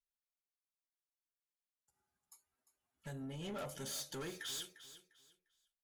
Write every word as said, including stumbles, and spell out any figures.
The name of the Stoics